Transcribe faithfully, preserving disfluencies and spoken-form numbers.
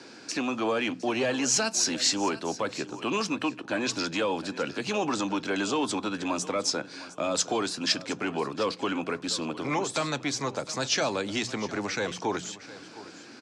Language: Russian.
Если мы говорим о реализации всего этого пакета, то нужно тут, конечно же, дьявол в деталях. Каким образом будет реализовываться вот эта демонстрация э, скорости на щитке приборов? Да, в школе мы прописываем это. Ну, там написано так. Сначала, если мы превышаем скорость